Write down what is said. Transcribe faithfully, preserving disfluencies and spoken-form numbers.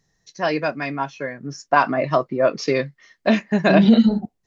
to tell you about my mushrooms. That might help you out too.